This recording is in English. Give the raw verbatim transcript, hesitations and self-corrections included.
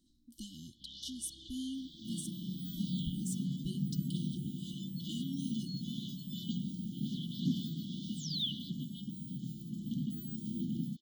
that just being visible, being present, being together, I'm letting